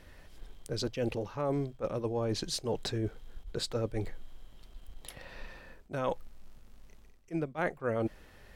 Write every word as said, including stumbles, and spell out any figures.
There's a gentle hum, but otherwise it's not too disturbing. Now, in the background,